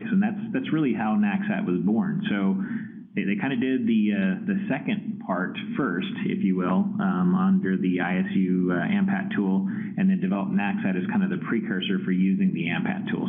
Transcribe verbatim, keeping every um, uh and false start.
And that's that's really how NACSAT was born. So they, they kind of did the uh, the second part first, if you will, um, under the I S U uh, AMPAT tool, and then developed NACSAT as kind of the precursor for using the AMPAT tool.